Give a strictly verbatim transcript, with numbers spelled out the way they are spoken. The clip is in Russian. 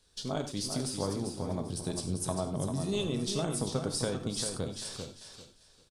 начинает вести свою, там она представитель национального объединения, и начинается вот эта вся этническая